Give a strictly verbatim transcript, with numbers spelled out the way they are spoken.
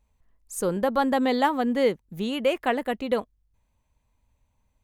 சொந்த பந்தமெல்லாம் வந்து வீடே களை கட்டிடும்.